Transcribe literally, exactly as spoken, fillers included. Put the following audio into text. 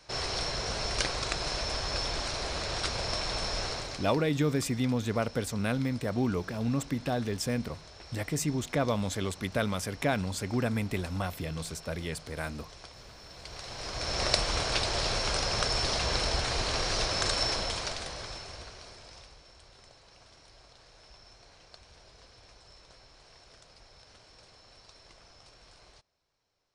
Laura y yo decidimos llevar personalmente a Bullock a un hospital del centro, ya que si buscábamos el hospital más cercano, seguramente la mafia nos estaría esperando.